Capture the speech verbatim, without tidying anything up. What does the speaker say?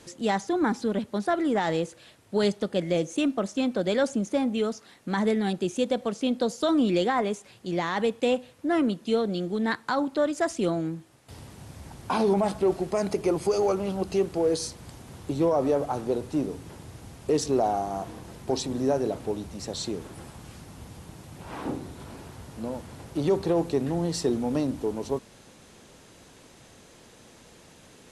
y asuman sus responsabilidades, puesto que del cien por ciento de los incendios, más del noventa y siete por ciento son ilegales y la A B T no emitió ninguna autorización. Algo más preocupante que el fuego al mismo tiempo es, y yo había advertido, es la posibilidad de la politización, ¿no? Y yo creo que no es el momento. Nosotros